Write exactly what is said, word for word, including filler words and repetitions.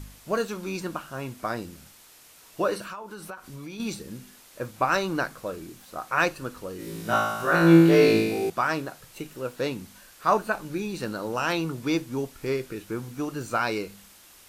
What is the reason behind buying them? What is, how does that reason of buying that clothes, that item of clothes, that brand new game, or buying that particular thing, how does that reason align with your purpose, with your desire